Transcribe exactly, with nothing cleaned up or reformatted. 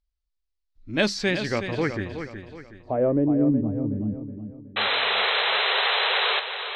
メッセージが届いている。早めに読んだよね。